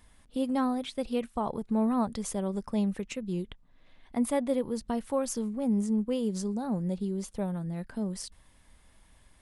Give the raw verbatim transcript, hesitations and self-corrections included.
He acknowledged that he had fought with Moraunt to settle the claim for tribute, and said that it was by force of winds and waves alone that he was thrown on their coast.